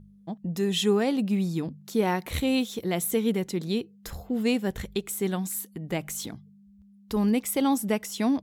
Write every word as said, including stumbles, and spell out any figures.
de Joël Guyon, qui a créé la série d'ateliers « Trouver votre excellence d'action ». Ton excellence d'action